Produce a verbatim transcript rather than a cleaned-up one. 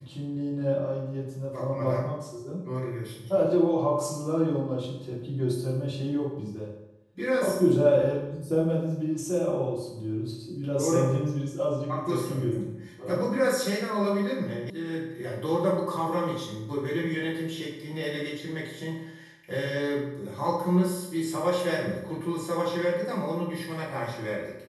kimliğine, aidiyetine falan Bakmadan bakmaksızın doğru diyorsunuz. sadece bu haksızlığa yoğunlaşıp tepki gösterme şeyi yok bizde. Biraz Bakıyoruz ha, eğer bizim sevmediğimiz biri ise o olsun diyoruz. Biraz doğru. sevdiğimiz birisi azıcık tepki Haklısınız. gösteriyor Ya falan. bu biraz şeyden olabilir mi? Ee, yani doğrudan bu kavram için, bu böyle bir yönetim şeklini ele geçirmek için e, halkımız bir savaş vermedi. Kurtuluş Savaşı verdik ama onu düşmana karşı verdik.